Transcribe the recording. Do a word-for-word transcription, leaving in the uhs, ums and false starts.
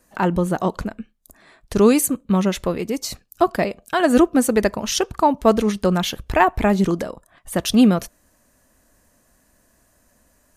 albo za oknem. Truizm możesz powiedzieć, okej, okay, ale zróbmy sobie taką szybką podróż do naszych pra, pra źródeł. Zacznijmy od